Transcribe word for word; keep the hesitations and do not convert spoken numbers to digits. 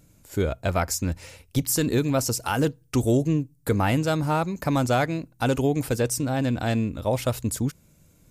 für Erwachsene. Gibt es denn irgendwas, das alle Drogen gemeinsam haben? Kann man sagen, alle Drogen versetzen einen in einen rauschhaften Zustand?